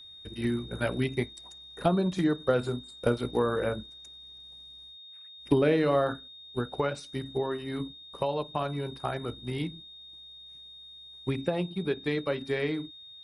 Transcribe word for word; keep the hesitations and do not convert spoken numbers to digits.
and you, and that we can come into your presence, as it were, and lay our requests before you, call upon you in time of need. We thank you that day by day